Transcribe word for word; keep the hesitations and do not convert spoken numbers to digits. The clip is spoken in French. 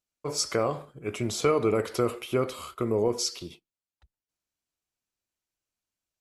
Komorowska est une sœur de l'acteur Piotr Komorowski.